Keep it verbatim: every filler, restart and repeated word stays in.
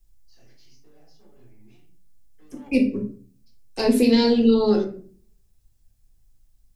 Y al final no,